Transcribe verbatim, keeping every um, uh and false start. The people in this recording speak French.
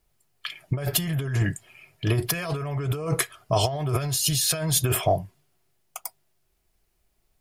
Mathilde lut: Les terres de Languedoc rendent vingt-six cents de francs.